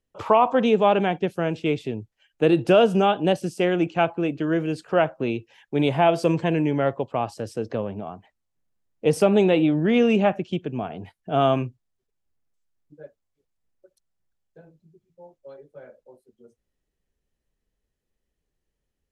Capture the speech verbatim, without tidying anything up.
property of automatic differentiation that it does not necessarily calculate derivatives correctly when you have some kind of numerical process that's going on. It's something that you really have to keep in mind. Um,